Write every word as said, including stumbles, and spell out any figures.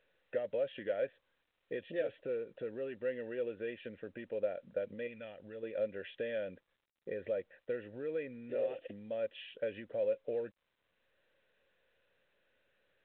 God bless you guys. It's yeah. just to, to really bring a realization for people that, that may not really understand is like there's really not much, as you call it, or